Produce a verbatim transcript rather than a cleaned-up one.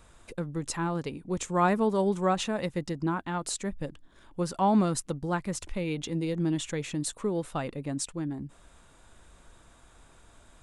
of brutality, which rivaled old Russia if it did not outstrip it, was almost the blackest page in the administration's cruel fight against women.